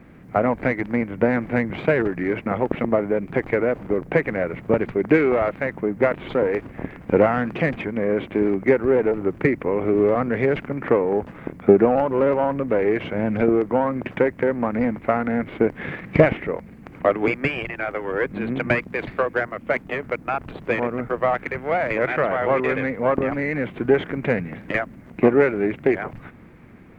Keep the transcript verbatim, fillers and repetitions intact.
I don't think it means a damn thing to say reduce, and I hope somebody doesn't pick that up and go picking at us. But if we do, I think we've got to say that our intention is to get rid of the people who are under his control, who don't want to live on the base, and who are going to take their money and finance uh, Castro. What we mean, in other words, mm-hmm. is to make this program effective, but not to state it in a provocative way. That's, that's right. Why what we, we mean, what yep. we mean is to discontinue. Yep. Get rid of these people. Yep.